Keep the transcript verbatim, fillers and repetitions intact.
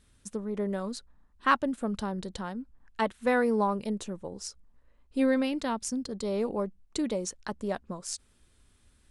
as the reader knows, happened from time to time, at very long intervals. He remained absent a day or two days at the utmost.